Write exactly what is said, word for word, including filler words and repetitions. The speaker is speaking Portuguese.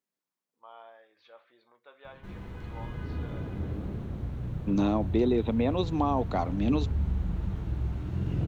Mas já fiz muita viagem de quilômetros. É... Não, beleza. Menos mal, cara. Menos